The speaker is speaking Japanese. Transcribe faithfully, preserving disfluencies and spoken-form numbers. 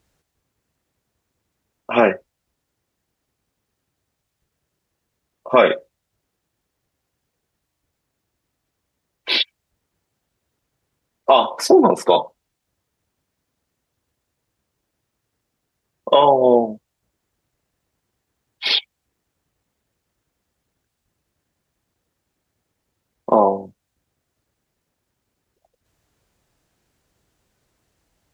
はい。はい。あ、そうなんですか。ああ、ああ、